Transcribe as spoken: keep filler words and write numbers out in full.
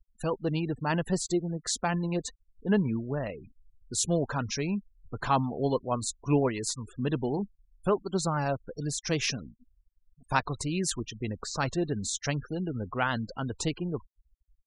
felt the need of manifesting and expanding it in a new way. The small country, become all at once glorious and formidable, felt the desire for illustration. The faculties which had been excited and strengthened in the grand undertaking of